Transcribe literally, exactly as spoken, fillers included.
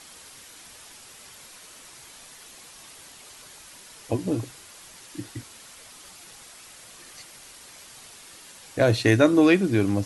Olmadı. Ya şeyden dolayı da diyorum